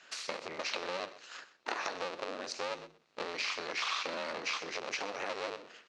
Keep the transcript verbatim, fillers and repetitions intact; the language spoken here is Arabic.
المشروع حل الاسلام مش مش مش مش مش امر هوى